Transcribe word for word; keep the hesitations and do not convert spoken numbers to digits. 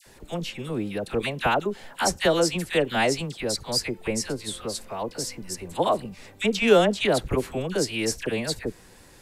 continue e atormentado as telas infernais em que as consequências de suas faltas se desenvolvem, mediante as profundas e estranhas